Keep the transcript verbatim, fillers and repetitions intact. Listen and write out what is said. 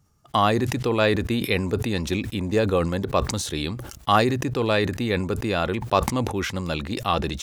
ആയിരത്തി തൊള്ളായിരത്തി എൺപത്തിയഞ്ചിൽ India government പത്മശ്രീയും ആയിരത്തി തൊള്ളായിരത്തി എൺപത്തിയാറിൽ പത്മഭൂഷണും നൽകി ആദരിച്ചു.